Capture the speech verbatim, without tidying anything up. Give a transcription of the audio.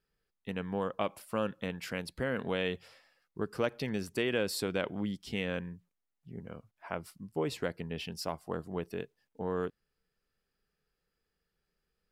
in a more upfront and transparent way, we're collecting this data so that we can, you know, have voice recognition software with it, or